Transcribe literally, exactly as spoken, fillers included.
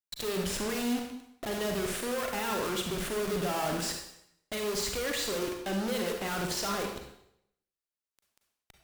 stood three, another four hours before the dogs, and was scarcely a minute out of sight.